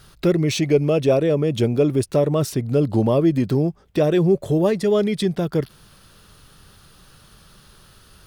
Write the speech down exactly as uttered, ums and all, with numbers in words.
ઉત્તર મિશિગનમાં જ્યારે અમે જંગલ વિસ્તારમાં સિગ્નલ ગુમાવી દીધું, ત્યારે હું ખોવાઈ જવાની ચિંતા કરતો હતો.